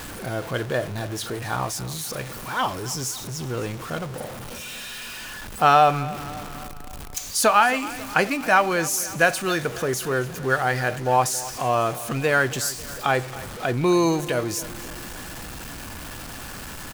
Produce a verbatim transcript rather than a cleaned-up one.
uh, quite a bit and had this great house. And I was like, wow, this is this is really incredible. Um, so I I think that was that's really the place where where I had lost. Uh, from there, I just I I moved. I was.